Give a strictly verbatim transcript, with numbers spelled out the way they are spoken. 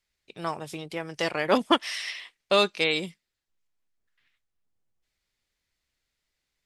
No, definitivamente Herrero. Ok.